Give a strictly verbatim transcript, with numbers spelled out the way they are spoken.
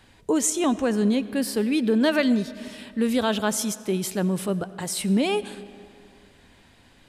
aussi empoisonné que celui de Navalny. Le virage raciste et islamophobe assumé,